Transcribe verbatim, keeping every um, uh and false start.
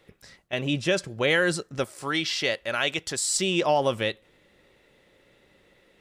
and he just wears the free shit, and I get to see all of it.